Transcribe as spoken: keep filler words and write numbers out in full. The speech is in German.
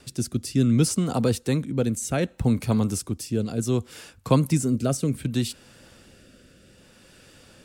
diskutieren müssen, aber ich denke, über den Zeitpunkt kann man diskutieren. Also kommt diese Entlassung für dich